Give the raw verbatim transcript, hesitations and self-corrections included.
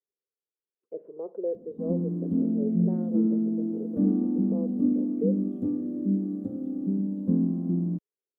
En gemakkelijk, de zalm is zeg maar zo klaar, dan leg je het even op en dan is het vast en fit.